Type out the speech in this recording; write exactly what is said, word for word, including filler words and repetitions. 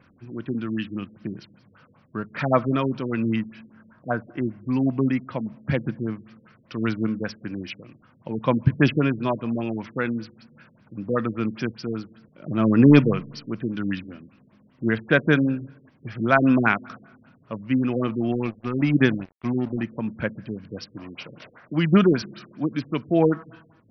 within the regional space. We're carving out our niche as a globally competitive tourism destination. Our competition is not among our friends and brothers and sisters and our neighbors within the region. We're setting this landmark of being one of the world's leading globally competitive destinations. We do this with the support